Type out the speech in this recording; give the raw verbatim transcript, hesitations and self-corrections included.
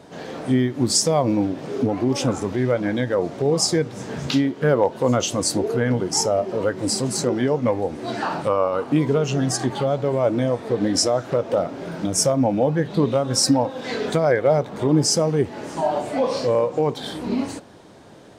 i uz stalnu mogućnost dobivanja njega u posjed i evo, konačno smo krenuli sa rekonstrukcijom i obnovom uh, i građevinskih radova, neophodnih zahvata na samom objektu, da bismo taj rad krunisali uh, od